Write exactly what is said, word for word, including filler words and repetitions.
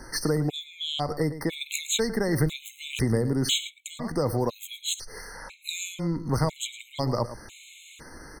extreem. Maar ik zeker even nemen, dus dank daarvoor. We gaan lang af.